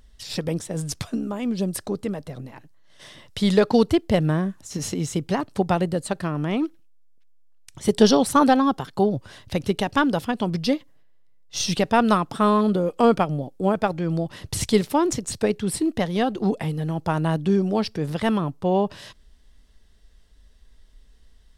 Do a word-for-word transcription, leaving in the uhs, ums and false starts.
Je sais bien que ça se dit pas de même, j'ai un petit côté maternel. Puis le côté paiement, c'est, c'est, c'est plate, il faut parler de ça quand même. C'est toujours cent dollars par cours. Fait que tu es capable de faire ton budget. Je suis capable d'en prendre un par mois ou un par deux mois. Puis ce qui est le fun, c'est que tu peux être aussi une période où, hey, non, non, pendant deux mois, je peux vraiment pas